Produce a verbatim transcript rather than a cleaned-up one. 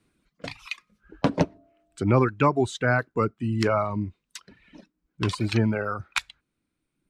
It's another double stack, but the um, this is in there